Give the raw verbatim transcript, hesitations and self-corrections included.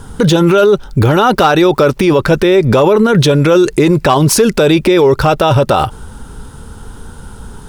General ઘણા કાર્યો કરતી વખતે ગવર્નર જનરલ ઇન કાઉન્સિલ તરીકે ઓળખાતા હતા.